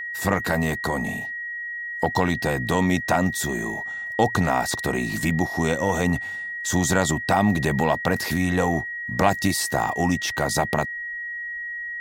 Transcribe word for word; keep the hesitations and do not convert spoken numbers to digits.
Frkanie koní. Okolité domy tancujú. Okná, z ktorých vybuchuje oheň, sú zrazu tam, kde bola pred chvíľou blatistá ulička zaprat...